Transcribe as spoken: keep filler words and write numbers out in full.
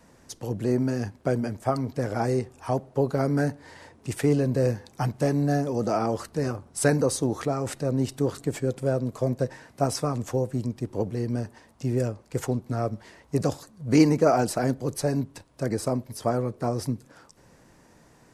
Probleme beim Empfang der Rai Hauptprogramme, die fehlende Antenne oder auch der Sendersuchlauf, der nicht durchgeführt werden konnte. Das waren vorwiegend die Probleme, die wir gefunden haben. Jedoch weniger als ein Prozent der gesamten zweihunderttausend